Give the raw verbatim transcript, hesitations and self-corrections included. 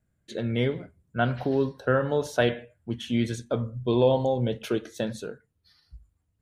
A new, non-cooled thermal sight which uses a bolometric sensor.